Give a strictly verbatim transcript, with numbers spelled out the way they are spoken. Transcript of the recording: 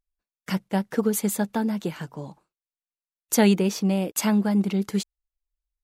각각 그곳에서 떠나게 하고 저희 대신에 장관들을 두시